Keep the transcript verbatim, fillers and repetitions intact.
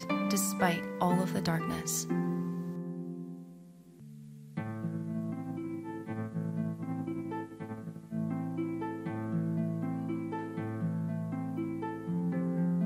despite all of the darkness.